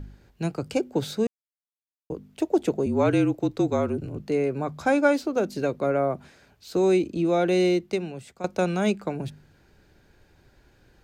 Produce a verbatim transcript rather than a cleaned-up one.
なんか結構そういうちょこちょこ言われることがあるので、まあ海外育ちだからそう言われても仕方ないかもしれない。